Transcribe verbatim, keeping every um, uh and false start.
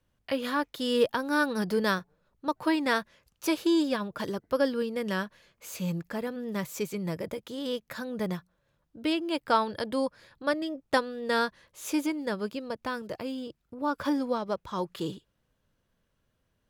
ꯑꯩꯍꯥꯛꯀꯤ ꯑꯉꯥꯡ ꯑꯗꯨꯅ ꯃꯈꯣꯏꯅ ꯆꯍꯤ ꯌꯥꯝꯈꯠꯂꯛꯄꯒ ꯂꯣꯏꯅꯅ ꯁꯦꯟ ꯀꯔꯝꯅ ꯁꯤꯖꯤꯟꯅꯒꯗꯒꯦ ꯈꯪꯗꯅ ꯕꯦꯡꯛ ꯑꯦꯀꯥꯎꯟꯠ ꯑꯗꯨ ꯃꯅꯤꯡꯇꯝꯅ ꯁꯤꯖꯤꯟꯅꯕꯒꯤ ꯃꯇꯥꯡꯗ ꯑꯩ ꯋꯥꯈꯜ ꯋꯥꯕ ꯐꯥꯎꯈꯤ ꯫